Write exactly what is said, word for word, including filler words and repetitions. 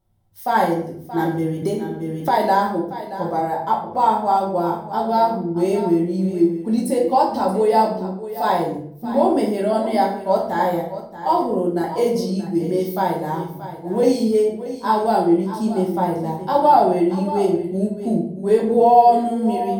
faịlụ na mberede. Faịlụ ahụ kọbara akpụkpọ ahụ agwọ agwọ ahụ wee were iwe kulite ka ọ tagbuo ya bụ faịlụ. Mgbe o meghere ọnụ ya ka ọ taa ya, ọ hụrụ na eji igwe mee faịlụ ahụ. O nweghị ihe agwọ a nwere ike ime faịlụ a. Agwọ a were iwe nke ukwuu wee gbuo ọnụ mmiri.